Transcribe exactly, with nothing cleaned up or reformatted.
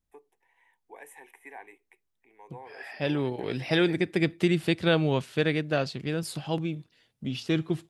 واسهل كتير عليك. الموضوع ما بقاش اللي هو انت حلو، الحلو انك انت جبت لي فكره موفره جدا، عشان في ناس صحابي بيشتركوا في